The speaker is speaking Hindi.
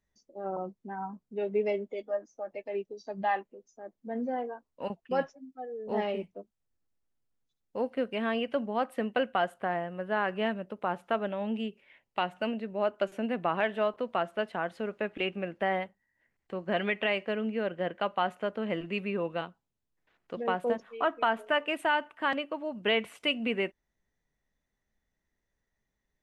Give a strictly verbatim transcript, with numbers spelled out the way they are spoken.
अपना जो भी वेजिटेबल्स सौते करी थी सब डाल के एक साथ बन जाएगा। ओके। बहुत सिंपल है ये ओके। तो। ओके ओके, हाँ ये तो बहुत सिंपल पास्ता है, मजा आ गया, मैं तो पास्ता बनाऊंगी। पास्ता मुझे बहुत पसंद है, बाहर जाओ तो पास्ता चार सौ रुपये प्लेट मिलता है। तो घर में ट्राई करूंगी, और घर का पास्ता तो हेल्दी भी होगा। तो बिल्कुल पास्ता, सही और कह रहे हो। पास्ता के साथ खाने को वो ब्रेड स्टिक भी देते